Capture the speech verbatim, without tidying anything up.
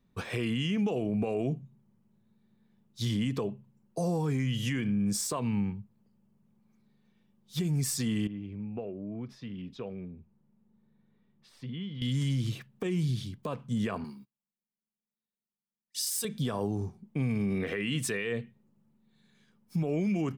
喜無無，已讀哀怨深。應是舞池中，始以悲不淫。昔有吳起者，武沒